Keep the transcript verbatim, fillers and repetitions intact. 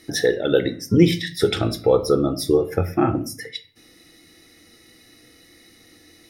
Es zählt allerdings nicht zur Transport-, sondern zur Verfahrenstechnik.